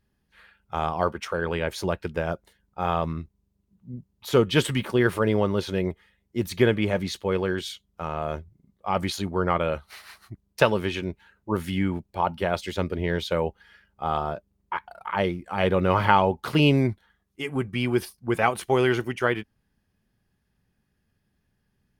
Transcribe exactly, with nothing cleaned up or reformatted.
Uh, arbitrarily, I've selected that. Um, so just to be clear for anyone listening, it's going to be heavy spoilers. Uh, obviously, we're not a television review podcast or something here, so uh, I, I I don't know how clean it would be with without spoilers if we tried to.